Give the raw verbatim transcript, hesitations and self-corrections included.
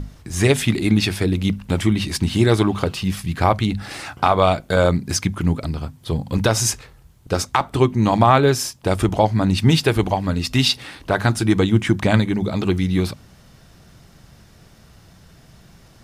sehr viel ähnliche Fälle gibt. Natürlich ist nicht jeder so lukrativ wie Kapi, aber ähm, es gibt genug andere. So, und das ist das Abdrücken Normales. Dafür braucht man nicht mich, dafür braucht man nicht dich. Da kannst du dir bei YouTube gerne genug andere Videos